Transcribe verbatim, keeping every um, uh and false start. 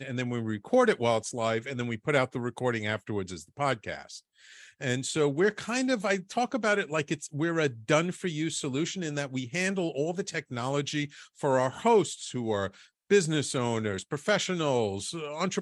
and then we record it while it's live, and then we put out the recording afterwards as the podcast. And so we're kind of, I talk about it like it's, we're a done for you solution in that we handle all the technology for our hosts who are business owners, professionals, entrepreneurs,